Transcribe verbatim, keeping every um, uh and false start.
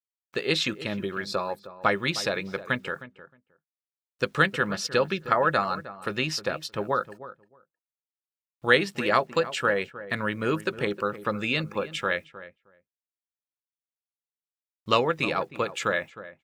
The issue can be resolved by resetting the printer. The printer must still be powered on for these steps to work. Raise the output tray and remove the paper from the input tray. Lower the output tray.